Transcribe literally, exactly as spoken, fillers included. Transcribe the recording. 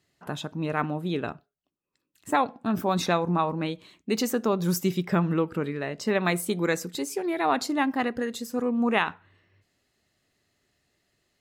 așa cum era movilă. Sau, în fond și la urma urmei, de ce să tot justificăm lucrurile? Cele mai sigure succesiuni erau acelea în care predecesorul murea.